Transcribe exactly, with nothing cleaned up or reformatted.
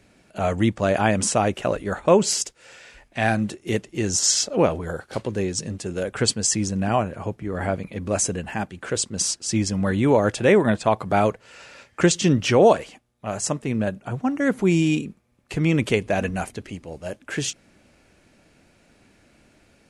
uh, replay. I am Cy Kellett, your host, and it is, well, we're a couple days into the Christmas season now, and I hope you are having a blessed and happy Christmas season where you are. Today we're going to talk about Christian joy, uh, something that I wonder if we communicate that enough to people, that Christian